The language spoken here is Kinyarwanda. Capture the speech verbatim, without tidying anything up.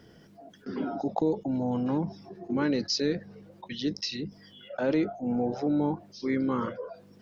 kuko umuntu umanitse ku giti ari umuvumo w'Imana